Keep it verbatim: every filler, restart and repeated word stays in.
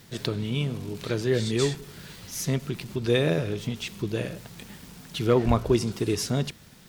de Toninho, o prazer é meu. Sempre que puder, a gente puder, tiver alguma coisa interessante,